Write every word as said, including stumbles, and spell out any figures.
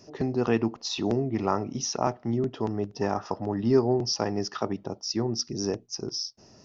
Beeindruckende Reduktion gelang Isaac Newton mit der Formulierung seines Gravitationsgesetzes.